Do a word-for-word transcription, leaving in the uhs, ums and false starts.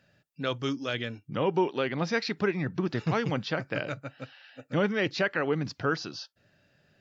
No bootlegging. No bootlegging. Unless you actually put it in your boot, they probably won't check that. The only thing they check are women's purses.